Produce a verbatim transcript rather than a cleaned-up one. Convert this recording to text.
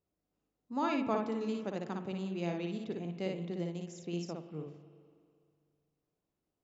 More importantly for the company, we are ready to enter into the next phase of growth.